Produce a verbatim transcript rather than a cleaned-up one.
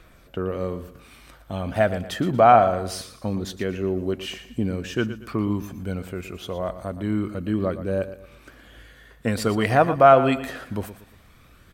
of um, having two buys on the schedule, which, you know, should prove beneficial. So I, I do I do like that. And so we have a bye week before.